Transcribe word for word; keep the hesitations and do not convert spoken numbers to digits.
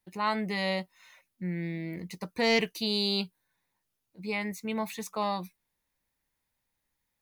Portlandy, czy to Pyrki, więc mimo wszystko